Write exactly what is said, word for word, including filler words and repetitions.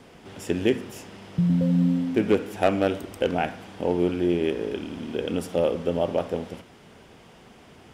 سيلكت تبدأ تتحمل معاك. هو بيقول لي النسخة قدام أربع أيام.